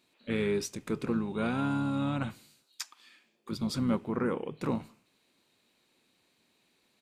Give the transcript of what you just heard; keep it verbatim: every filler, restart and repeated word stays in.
Este, ¿qué otro lugar? Pues no se me ocurre otro.